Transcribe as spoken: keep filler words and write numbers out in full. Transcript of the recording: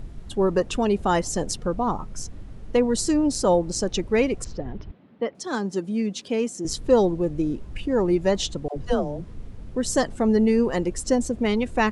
were but twenty-five cents per box. They were soon sold to such a great extent that tons of huge cases filled with the purely vegetable pill were sent from the new and extensive manufacturing